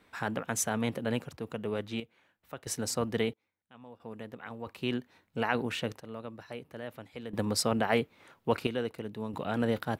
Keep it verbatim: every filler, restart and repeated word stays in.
waxaa dabcan saameynta dhalin karta ka dhawaajiyay fax la soo diray ama wuxuu dhahay dabcan wakiil lacag uu sheegtay looga baxay telefoon xilli dambe soo dhacay wakiilada kala duwan go'aanadii qaat